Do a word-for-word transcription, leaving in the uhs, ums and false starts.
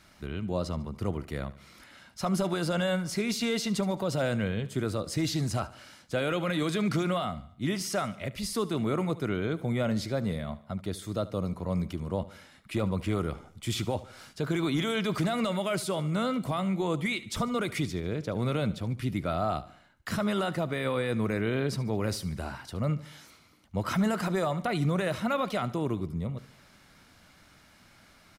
모아서 한번 들어볼게요. 삼, 사부에서는 세시의 신청곡과 사연을 줄여서 세신사. 자, 여러분의 요즘 근황, 일상, 에피소드 뭐 이런 것들을 공유하는 시간이에요. 함께 수다 떠는 그런 느낌으로 귀 한번 기울여 주시고. 자, 그리고 일요일도 그냥 넘어갈 수 없는 광고 뒤 첫 노래 퀴즈. 자, 오늘은 정 피디가 카밀라 카베오의 노래를 선곡을 했습니다. 저는 뭐 카밀라 카베오 하면 딱 이 노래 하나밖에 안 떠오르거든요.